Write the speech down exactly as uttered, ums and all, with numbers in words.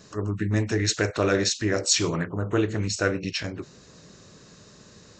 probabilmente rispetto alla respirazione, come quelle che mi stavi dicendo